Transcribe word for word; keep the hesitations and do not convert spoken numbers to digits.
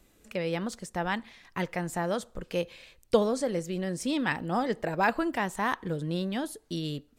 que veíamos que estaban alcanzados porque todo se les vino encima, ¿no? El trabajo en casa, los niños y